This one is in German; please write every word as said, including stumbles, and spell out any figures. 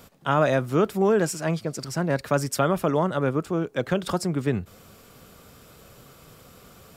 aber er wird wohl, das ist eigentlich ganz interessant, er hat quasi zweimal verloren, aber er wird wohl, er könnte trotzdem gewinnen.